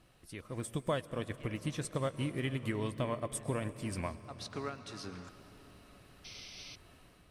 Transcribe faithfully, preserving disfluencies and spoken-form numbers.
Выступать против политического и религиозного обскурантизма.